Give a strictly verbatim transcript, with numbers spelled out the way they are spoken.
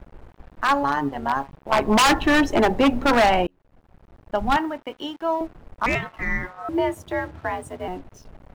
I lined them up like marchers in a big parade. The one with the eagle, Mister President.